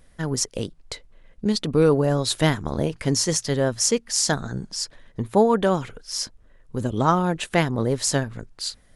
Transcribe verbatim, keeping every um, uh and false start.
I was eight. Mister Burwell's family consisted of six sons and four daughters, with a large family of servants.